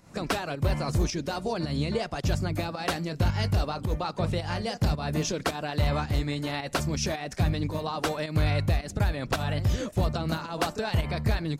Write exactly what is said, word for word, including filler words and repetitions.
Кароль в это звучит довольно нелепо. Честно говоря, мне до этого глубоко фиолетово. Вишер королева, и меня это смущает. Камень в голову, и мы это исправим, парень. Фото на аватаре, как камень